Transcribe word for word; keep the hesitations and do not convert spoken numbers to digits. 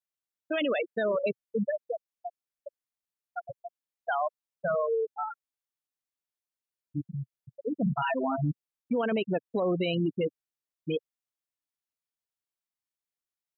So anyway, so it's it does get itself. So um, you can buy one. If you want to make the clothing, you could make